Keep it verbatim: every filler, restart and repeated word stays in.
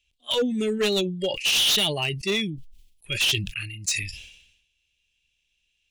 "Oh, Marilla, what shall I do?" questioned Anne in tears.